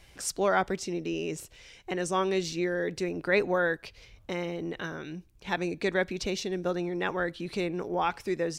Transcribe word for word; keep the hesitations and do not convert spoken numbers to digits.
explore opportunities. And as long as you're doing great work and um, having a good reputation and building your network, you can walk through those